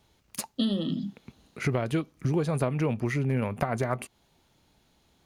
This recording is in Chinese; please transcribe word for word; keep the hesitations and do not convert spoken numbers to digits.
嗯，是吧？就如果像咱们这种不是那种大家族，